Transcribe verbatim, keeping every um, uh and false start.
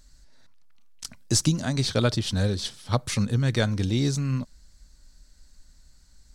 Es ging eigentlich relativ schnell. Ich habe schon immer gern gelesen.